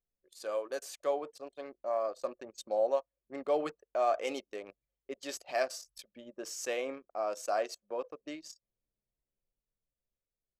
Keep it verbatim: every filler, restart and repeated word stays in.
So let's go with something uh something smaller. We can go with uh anything. It just has to be the same uh size for both of these.